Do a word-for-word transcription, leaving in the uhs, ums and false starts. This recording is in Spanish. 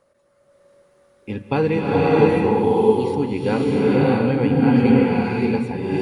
El padre Procopio hizo llegar una nueva imagen de la salud.